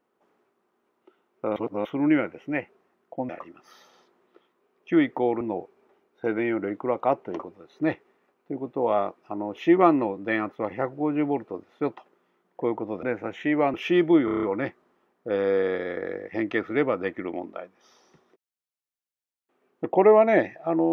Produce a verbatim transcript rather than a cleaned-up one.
するにはですね、こんなになります。Q イコールの静電容量いくらかということですね。ということは、あの シーワン の電圧は ひゃくごじゅうボルト ですよと。こういうことで、ね、シーワン、シーブイ をね、えー、変形すればできる問題です。これはね、あの